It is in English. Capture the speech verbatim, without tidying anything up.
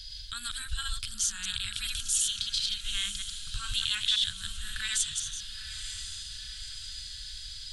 On the Republican side, everything seemed to depend upon the action of the progressives.